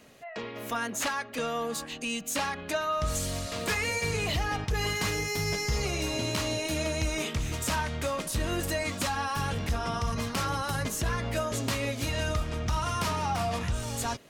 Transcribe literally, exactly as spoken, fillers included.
Find tacos, eat tacos, be happy. Taco Tuesday dot com on tacos near you. Oh, taco.